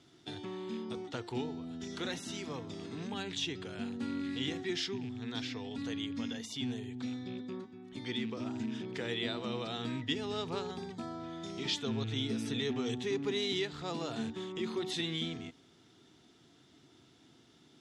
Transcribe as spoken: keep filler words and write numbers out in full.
Такого красивого мальчика я пишу на шелтере подосиновика, гриба корявого белого. И что вот если бы ты приехала и хоть с ними